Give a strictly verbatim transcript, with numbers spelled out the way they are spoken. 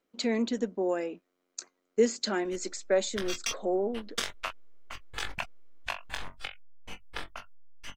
He turned to the boy. This time his expression was cold